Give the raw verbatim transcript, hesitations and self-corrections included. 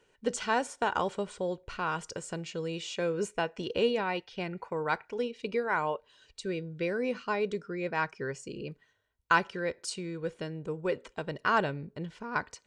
The test that AlphaFold passed essentially shows that the A I can correctly figure out to a very high degree of accuracy, accurate to within the width of an atom, in fact,